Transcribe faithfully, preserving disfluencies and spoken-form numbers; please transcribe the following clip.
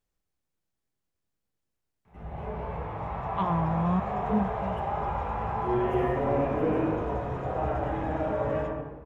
อ๋อ